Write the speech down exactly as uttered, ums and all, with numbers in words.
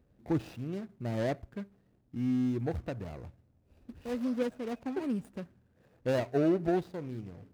coxinha, na época, e mortadela. Hoje em dia seria comunista. É, ou bolsominion.